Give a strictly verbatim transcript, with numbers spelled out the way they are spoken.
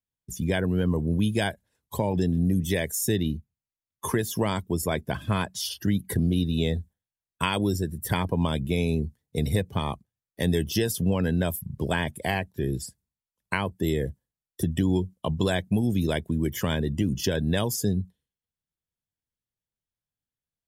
If you got to remember, when we got called into New Jack City, Chris Rock was like the hot street comedian. I was at the top of my game in hip hop, and there just weren't enough black actors out there to do a black movie like we were trying to do. Judd Nelson